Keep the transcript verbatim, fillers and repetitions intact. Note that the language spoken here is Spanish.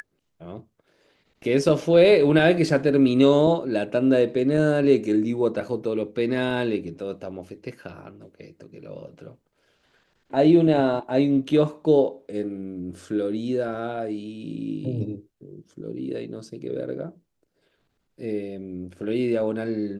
¿no? Que eso fue una vez que ya terminó la tanda de penales, que el Dibu atajó todos los penales, que todos estamos festejando, que esto, que lo otro. Hay una, hay un kiosco en Florida y. Florida y no sé qué verga. eh, Florida y Diagonal